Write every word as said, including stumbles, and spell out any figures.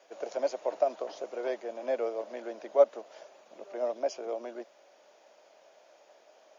de trece meses, por tanto, se prevé que en enero de dos mil veinticuatro, en los primeros meses de dos mil veinticuatro,